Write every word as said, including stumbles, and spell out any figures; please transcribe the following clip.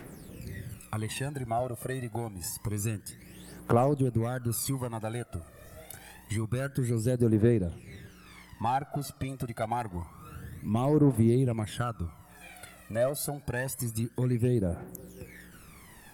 Alexandre Mauro Freire Gomes, presente. Cláudio Eduardo Silva Nadaleto. Gilberto José de Oliveira. Marcos Pinto de Camargo. Mauro Vieira Machado. Nelson Prestes de Oliveira.